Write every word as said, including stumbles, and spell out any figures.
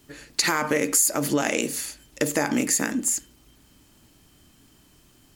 topics of life, if that makes sense.